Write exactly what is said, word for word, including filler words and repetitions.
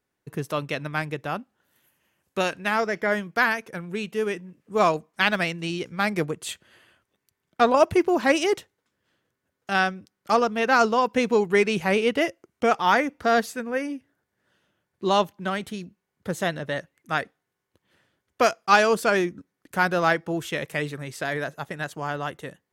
focused on getting the manga done. But now they're going back and redoing, well, animating the manga, which a lot of people hated. Um, I'll admit that a lot of people really hated it, but I personally loved ninety percent of it. Like, but I also kind of like bullshit occasionally, so that's, I think that's why I liked it.